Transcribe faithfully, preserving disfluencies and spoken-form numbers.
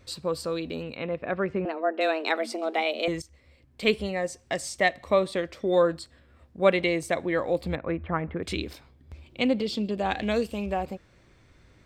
supposed to leading, and if everything that we're doing every single day is taking us a step closer towards what it is that we are ultimately trying to achieve. In addition to that, another thing that I think